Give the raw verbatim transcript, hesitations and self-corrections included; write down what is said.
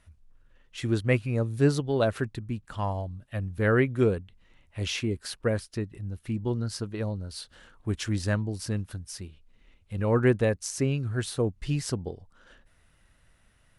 She was making a visible effort to be calm and very good, as she expressed it, in the feebleness of illness which resembles infancy, in order that, seeing her so peaceable,